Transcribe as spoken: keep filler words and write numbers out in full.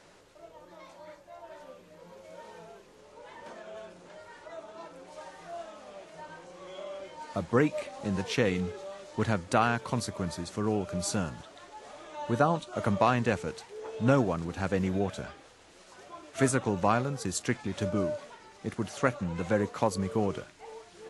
A break in the chain would have dire consequences for all concerned. Without a combined effort, no one would have any water. Physical violence is strictly taboo. It would threaten the very cosmic order.